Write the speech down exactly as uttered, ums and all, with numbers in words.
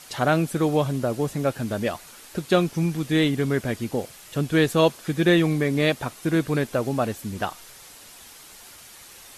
자랑스러워한다고 생각한다며 특정 군부대의 이름을 밝히고 전투에서 그들의 용맹에 박수를 보냈다고 말했습니다.